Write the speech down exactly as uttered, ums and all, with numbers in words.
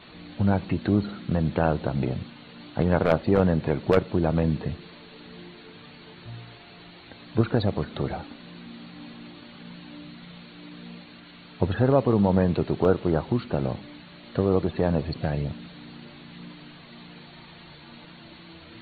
una actitud mental también. Hay una relación entre el cuerpo y la mente. Busca esa postura. Observa por un momento tu cuerpo y ajústalo, todo lo que sea necesario.